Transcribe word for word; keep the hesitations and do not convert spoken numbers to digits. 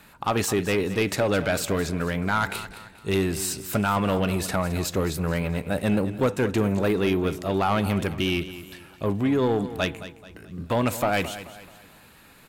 Obviously, they, they tell their best stories in the ring. Knock is phenomenal when he's telling his stories in the ring, and and what they're doing lately with allowing him to be a real, like, bona fide